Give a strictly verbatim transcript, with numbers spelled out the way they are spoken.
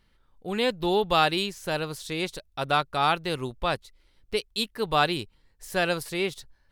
उ'नें दो बारी सर्वस्रेश्ठ अदाकार दे रूपा च ते इक बारी सर्वस्रेश्ठ